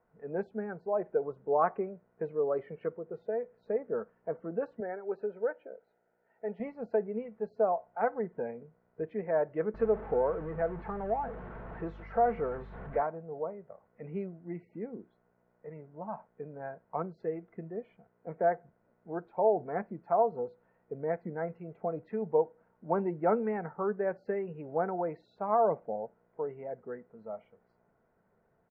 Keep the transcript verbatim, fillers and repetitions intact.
in this man's life that was blocking his relationship with the Savior. And for this man, it was his riches. And Jesus said, you need to sell everything that you had, give it to the poor, and you'd have eternal life. His treasures got in the way, though. And he refused. And he left in that unsaved condition. In fact, we're told, Matthew tells us in Matthew nineteen twenty-two, but when the young man heard that saying, he went away sorrowful, for he had great possessions.